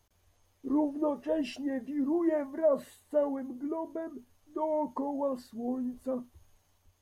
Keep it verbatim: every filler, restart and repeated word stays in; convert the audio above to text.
Równocześnie wiruje wraz z całym globem dookoła Słońca.